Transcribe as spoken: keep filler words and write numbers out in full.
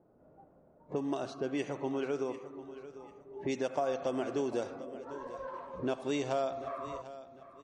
ثم أستبيحكم العذر في دقائق معدودة نقضيها